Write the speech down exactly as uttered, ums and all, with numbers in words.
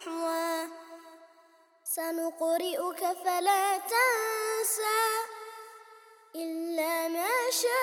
سنقرئك فلا تنسى إلا ما شاء